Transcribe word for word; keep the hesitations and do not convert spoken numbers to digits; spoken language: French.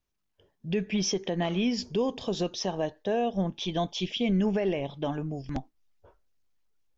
Depuis cette analyse, d'autres observateurs ont identifié une nouvelle ère dans le mouvement.